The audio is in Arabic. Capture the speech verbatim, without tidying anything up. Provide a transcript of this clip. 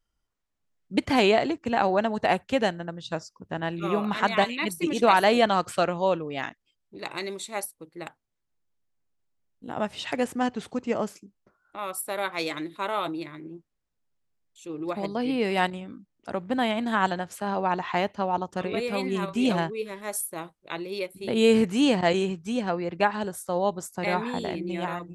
بتهيألك؟ لا، هو انا متأكدة ان انا مش هسكت. انا اليوم ما اه انا حد عن هيمد نفسي مش ايده عليا هسكت. انا هكسرها له يعني. لا انا مش هسكت، لا. لا، ما فيش حاجة اسمها تسكتي اصلا. اه الصراحة يعني حرام يعني، شو الواحد. والله يعني ربنا يعينها على نفسها وعلى حياتها وعلى الله طريقتها يعينها ويهديها. ويقويها هسه على اللي هي لا، فيه. يهديها يهديها ويرجعها للصواب الصراحة، لان آمين يا رب. يعني